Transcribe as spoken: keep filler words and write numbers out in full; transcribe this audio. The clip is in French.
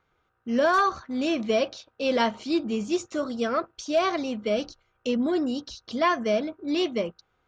Laure Lévesque est la fille des historiens Pierre Lévesque et Monique Clavel Lévesque.